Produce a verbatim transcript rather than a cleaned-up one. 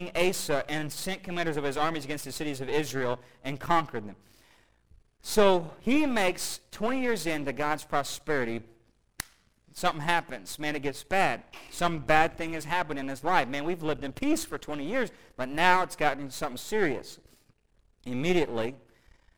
Asa and sent commanders of his armies against the cities of Israel and conquered them. So he makes twenty years into God's prosperity, something happens. Man, it gets bad. Some bad thing has happened in his life. Man, we've lived in peace for twenty years, but now it's gotten something serious. Immediately,